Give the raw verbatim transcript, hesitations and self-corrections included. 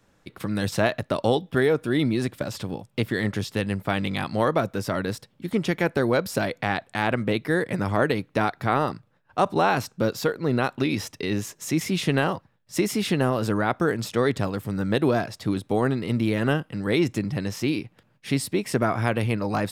from their set at the Old three oh three Music Festival. If you're interested in finding out more about this artist, you can check out their website at adam baker and the heartache dot com. Up last, but certainly not least, is CeCe Chanel. CeCe Chanel is a rapper and storyteller from the Midwest who was born in Indiana and raised in Tennessee. She speaks about how to handle life's